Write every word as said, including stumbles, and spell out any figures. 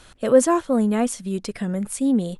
It was awfully nice of you to come and see me.